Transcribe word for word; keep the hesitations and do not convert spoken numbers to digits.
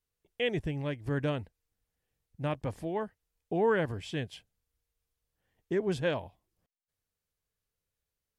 anything like Verdun. Not before or ever since. It was hell.